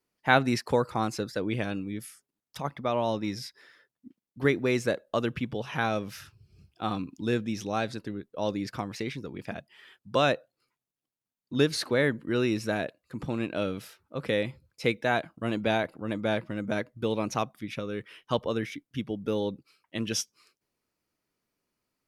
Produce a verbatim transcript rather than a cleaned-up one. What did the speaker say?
have these core concepts that we had, and we've talked about all of these great ways that other people have um, lived these lives through all these conversations that we've had. But Live Squared really is that component of, okay, take that, run it back, run it back, run it back, build on top of each other, help other sh- people build, and just